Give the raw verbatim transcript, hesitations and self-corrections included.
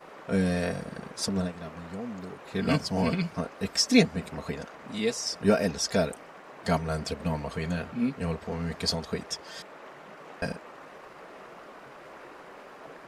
Eh, som den här grabben John då, killen mm. som har, mm. har extremt mycket maskiner. Yes. Jag älskar gamla entreprenadmaskiner. Mm. Jag håller på med mycket sånt skit. Eh,